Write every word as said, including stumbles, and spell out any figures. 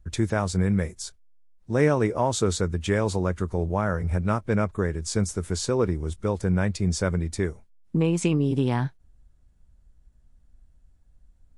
two thousand inmates. Layeli also said the jail's electrical wiring had not been upgraded since the facility was built in nineteen seventy-two. Mazy Media.